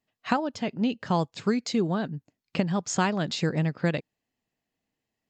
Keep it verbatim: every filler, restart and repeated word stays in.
How a technique called three two one can help silence your inner critic.